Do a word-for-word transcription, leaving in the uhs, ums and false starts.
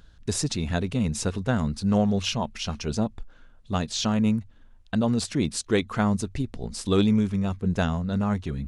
The city had again settled down to normal shop shutters up, lights shining, and on the streets great crowds of people slowly moving up and down and arguing.